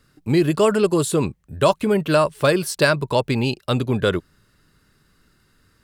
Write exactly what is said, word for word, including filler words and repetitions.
మీ రికార్డుల కోసం డాక్యుమెంట్ల ఫైల్ స్టాంప్ కాపీని అందుకుంటారు.